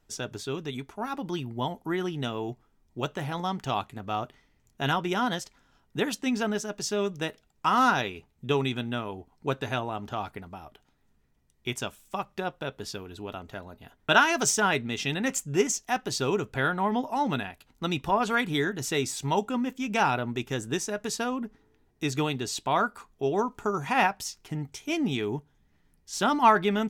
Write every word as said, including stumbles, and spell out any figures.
this episode that you probably won't really know what the hell I'm talking about. And I'll be honest, there's things on this episode that I don't even know what the hell I'm talking about. It's a fucked up episode is what I'm telling you. But I have a side mission, and it's this episode of Paranormal Almanac. Let me pause right here to say smoke 'em if you got 'em, because this episode is going to spark or perhaps continue some argument